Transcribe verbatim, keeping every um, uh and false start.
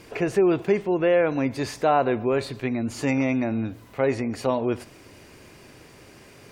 Because there were people there and we just started worshipping and singing and praising song with